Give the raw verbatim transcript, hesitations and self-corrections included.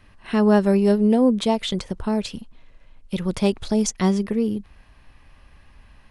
However, you have no objection to the party. It will take place as agreed.